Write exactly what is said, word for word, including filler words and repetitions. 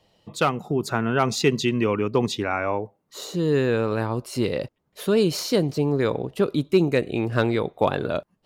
账户才能让现金流流动起来哦。是，了解。所以现金流就一定跟银行有关了。